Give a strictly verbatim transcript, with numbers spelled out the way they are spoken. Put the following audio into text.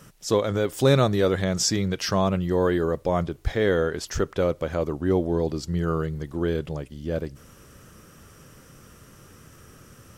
So, and that Flynn, on the other hand, seeing that Tron and Yori are a bonded pair, is tripped out by how the real world is mirroring the grid, like, yet again.